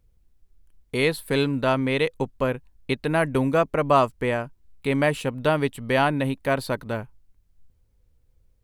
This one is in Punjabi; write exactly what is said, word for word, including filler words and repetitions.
ਏਸ ਫਿਲਮ ਦਾ ਮੇਰੇ ਉਪਰ ਇਤਨਾ ਡੂੰਘਾ ਪ੍ਰਭਾਵ ਪਿਆ ਕਿ ਮੈਂ ਸ਼ਬਦਾਂ ਵਿਚ ਬਿਆਨ ਨਹੀਂ ਕਰ ਸਕਦਾ.